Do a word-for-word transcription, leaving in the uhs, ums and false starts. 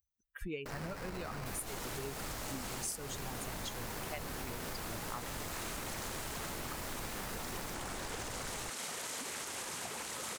create. I know earlier on you said the way you use socialization can create an outcome.